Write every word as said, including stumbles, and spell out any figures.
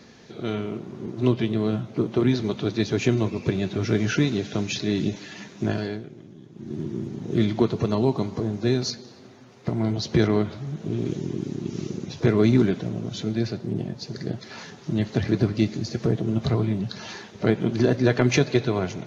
внутреннего туризма, то здесь очень много принято уже решений, в том числе и, и льготы по налогам, по эн дэ эс. По-моему, с первого июля там у нас эн дэ эс отменяется для некоторых видов деятельности по этому направлению. Поэтому для, для Камчатки это важно.